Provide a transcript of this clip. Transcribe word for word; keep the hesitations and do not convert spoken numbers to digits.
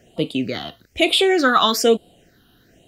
like you get. Pictures are also